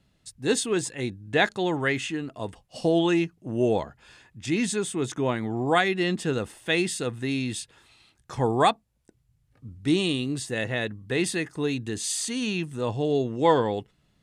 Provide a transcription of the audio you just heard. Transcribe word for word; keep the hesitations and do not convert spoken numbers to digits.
This was a declaration of holy war. Jesus was going right into the face of these corrupt beings that had basically deceived the whole world.